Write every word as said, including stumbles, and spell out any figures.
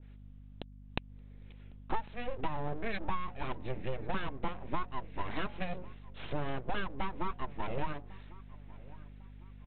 Hafi dawɔni ba ladzi blaada va eve hafi srɔ̃ blaada va evelia.